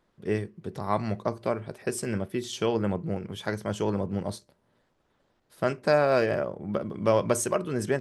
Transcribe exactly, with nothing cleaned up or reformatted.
ايه بتعمق اكتر، هتحس ان مفيش شغل مضمون، مفيش حاجه اسمها شغل مضمون اصلا. فانت ب- ب- بس برضو نسبيا